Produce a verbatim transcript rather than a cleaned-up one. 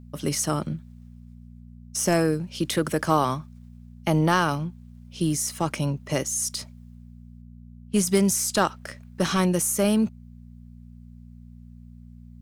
lovely son. So he took the car, and now he's fucking pissed. He's been stuck behind the same